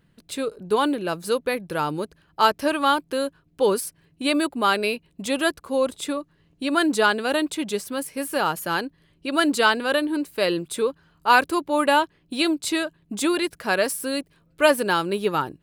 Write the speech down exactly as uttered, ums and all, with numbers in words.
چھُ دۄن لفظَو پٮ۪ٹھٕ درٛامُت آتھرواں تہٕ پوٚس ییٚمیُک معنی جُرأت خور چھُ یِمن جانورن چھُ جسمس حصہٕ آسان یِمن جانورن ہُنٛد فیلم چھُ آرتھوپوڈا یِم چھِ جوٗرِتھ کھرس سۭتۍ پرٛزناونہٕ یِوان۔